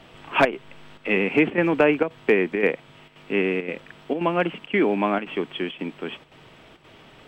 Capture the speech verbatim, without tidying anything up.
はい、えー、平成の大合併で、えー、大曲市旧大曲市を中心とし